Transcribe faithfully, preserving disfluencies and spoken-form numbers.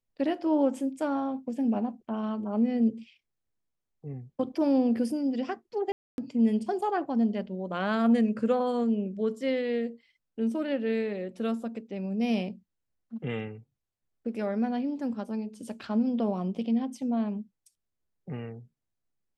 그래도 진짜 고생 많았다. 나는 음. 보통 교수님들이 학부생한테는 천사라고 하는데도 나는 그런 모질은 소리를 들었었기 때문에 음. 그게 얼마나 힘든 과정일지 진짜 가늠도 안 되긴 하지만 음.